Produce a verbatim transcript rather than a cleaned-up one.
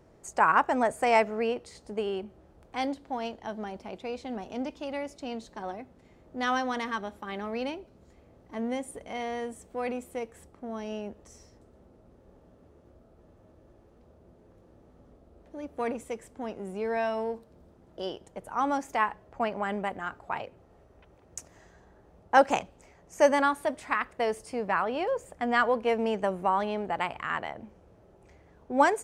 stop, and let's say I've reached the end point of my titration. My indicator has changed color. Now I want to have a final reading, and this is forty-six point, really forty-six point zero eight. It's almost at zero point one, but not quite. Okay, so then I'll subtract those two values, and that will give me the volume that I added. Once